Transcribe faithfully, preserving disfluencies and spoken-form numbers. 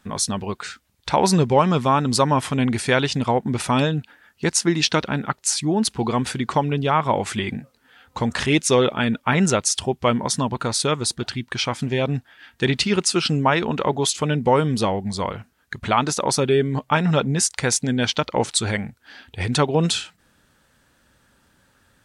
in Osnabrück. Tausende Bäume waren im Sommer von den gefährlichen Raupen befallen. Jetzt will die Stadt ein Aktionsprogramm für die kommenden Jahre auflegen. Konkret soll ein Einsatztrupp beim Osnabrücker Servicebetrieb geschaffen werden, der die Tiere zwischen Mai und August von den Bäumen saugen soll. Geplant ist außerdem, hundert Nistkästen in der Stadt aufzuhängen. Der Hintergrund: